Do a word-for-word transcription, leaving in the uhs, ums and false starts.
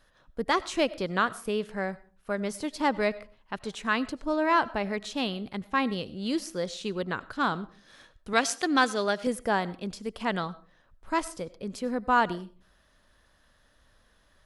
But that trick did not save her, for Mister Tebrick, after trying to pull her out by her chain and finding it useless she would not come, thrust the muzzle of his gun into the kennel, pressed it into her body,